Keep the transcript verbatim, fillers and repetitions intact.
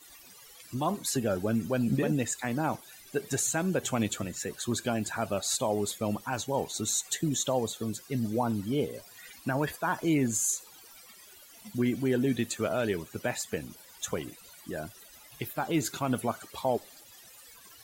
months ago when when, yeah. when this came out, that December twenty twenty-six was going to have a Star Wars film as well. So it's two Star Wars films in one year. Now, if that is, we, we alluded to it earlier with the Bespin tweet, yeah. If that is kind of like a part,